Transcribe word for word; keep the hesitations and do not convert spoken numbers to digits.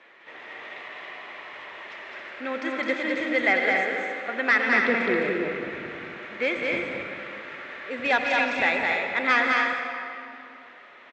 Notice the difference in the levels of the manufactured fluid. This is the upstream side and has